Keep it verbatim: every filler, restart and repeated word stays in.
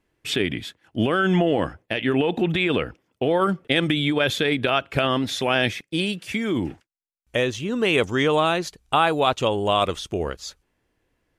Mercedes. Learn more at your local dealer or M B U S A dot com slash E Q. As you may have realized, I watch a lot of sports.